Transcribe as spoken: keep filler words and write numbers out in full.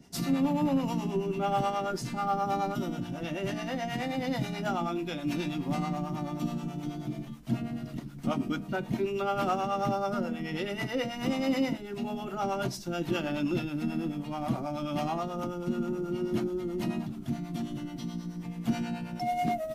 सुना सा है आंगनवा, अब तक ना आए मोरा सजनवा।